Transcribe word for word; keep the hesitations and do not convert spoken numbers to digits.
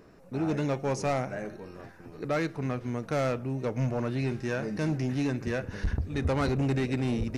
duga danga ko sa dai kunna ka du ga bombono jigentia kan din jigentia li tama ga dunga de gini